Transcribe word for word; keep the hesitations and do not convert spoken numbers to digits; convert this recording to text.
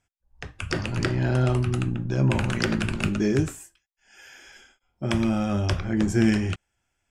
I am demoing this. Uh, I can say